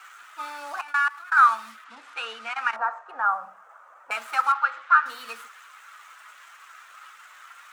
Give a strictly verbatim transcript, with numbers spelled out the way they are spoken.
Com o Renato, não. Não sei, né? Mas acho que não. Deve ser alguma coisa de família.